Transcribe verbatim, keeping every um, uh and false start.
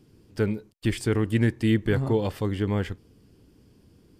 ten těžce rodinný typ, jako a fakt, že máš